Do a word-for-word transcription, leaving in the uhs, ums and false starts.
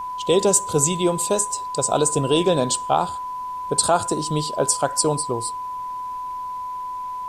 Stellt das Präsidium fest, dass alles den Regeln entsprach, betrachte ich mich als fraktionslos.